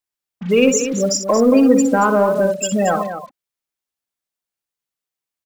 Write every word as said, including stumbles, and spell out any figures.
This was only the start of the trail.